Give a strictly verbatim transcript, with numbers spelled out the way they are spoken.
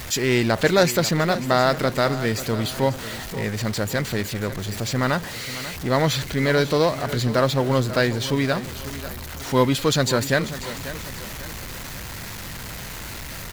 Eh, la perla de esta semana va a tratar de este obispo eh, de San Sebastián, fallecido pues esta semana, y vamos primero de todo a presentaros algunos detalles de su vida. Fue obispo de San Sebastián